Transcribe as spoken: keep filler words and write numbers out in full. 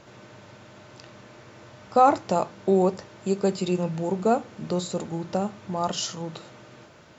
карта от екатеринбурга до сургута маршрут